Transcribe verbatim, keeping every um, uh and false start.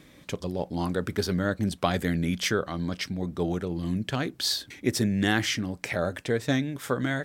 Took a lot longer because Americans, by their nature, are much more go-it-alone types. It's a national character thing for Americans.